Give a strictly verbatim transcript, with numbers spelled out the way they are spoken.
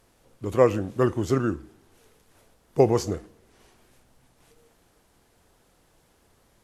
da tražim veliku Srbiju po Bosne.